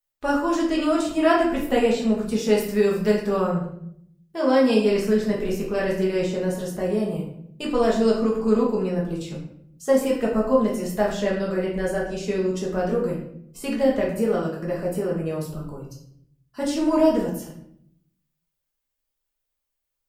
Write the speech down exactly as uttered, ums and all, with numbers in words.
Похоже, ты не очень рада предстоящему путешествию в Дельтуан. Элания еле слышно пересекла разделяющее нас расстояние и положила хрупкую руку мне на плечо. Соседка по комнате, ставшая много лет назад еще и лучшей подругой, всегда так делала, когда хотела меня успокоить. А чему радоваться?